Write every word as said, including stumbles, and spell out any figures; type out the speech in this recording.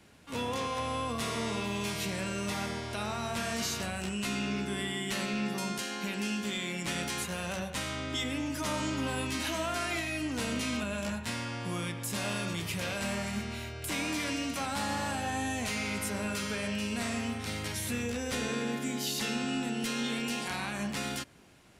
โอ้แค่หลับตาฉันก็ยังคงเห็นเพียงแต่เธอยังคงลำพังยังลืมมาว่าเธอไม่เคยทิ้งกันไปเธอเป็นหนังสือที่ฉันนั้นยังอ่าน